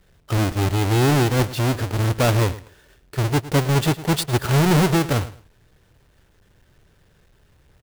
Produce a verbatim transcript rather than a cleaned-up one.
अंधेरे में मेरा जी घबराता है क्योंकि तब मुझे कुछ दिखाई नहीं देता।